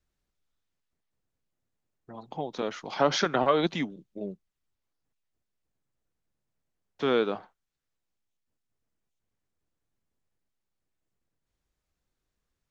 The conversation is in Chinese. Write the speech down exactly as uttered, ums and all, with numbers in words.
然后再说，还有甚至还有一个第五幕。对的，